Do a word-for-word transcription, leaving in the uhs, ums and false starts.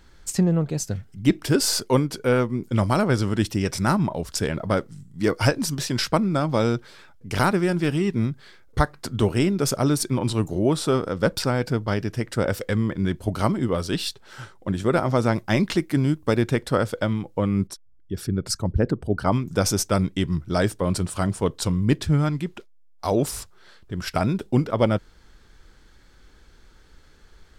Gästinnen und Gäste. Gibt es und ähm, normalerweise würde ich dir jetzt Namen aufzählen, aber wir halten es ein bisschen spannender, weil gerade während wir reden, packt Doreen das alles in unsere große Webseite bei Detektor F M in die Programmübersicht und ich würde einfach sagen, ein Klick genügt bei Detektor F M und ihr findet das komplette Programm, das es dann eben live bei uns in Frankfurt zum Mithören gibt, auf dem Stand und aber natürlich